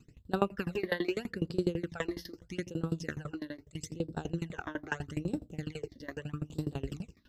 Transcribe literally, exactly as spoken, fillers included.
नमक तभी डालिएगा क्योंकि जब पानी सूखती है तो नमक ज़्यादा होने लगती है, इसलिए बाद में और डाल देंगे, पहले ज़्यादा नमक नहीं डालेंगे।